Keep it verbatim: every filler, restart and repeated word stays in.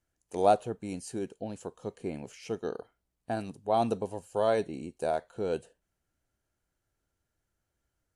the latter being suited only for cooking with sugar, and wound up with a variety that could